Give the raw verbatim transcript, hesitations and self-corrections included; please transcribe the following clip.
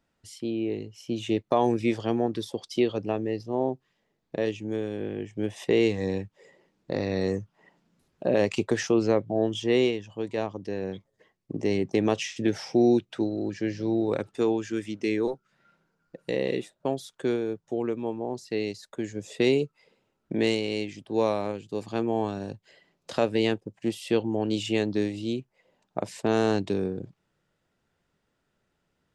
Si, si j'ai pas envie vraiment de sortir de la maison, euh, je me, je me fais euh, euh, euh, quelque chose à manger et je regarde euh, des, des matchs de foot ou je joue un peu aux jeux vidéo. Et je pense que pour le moment, c'est ce que je fais, mais je dois, je dois vraiment euh, travailler un peu plus sur mon hygiène de vie afin de,